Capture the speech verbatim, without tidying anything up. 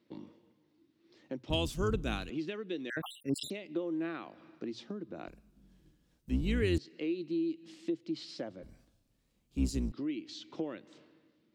And Paul's heard about it. He's never been there, and he can't go now, but he's heard about it. The year is A D fifty-seven. He's in Greece, Corinth.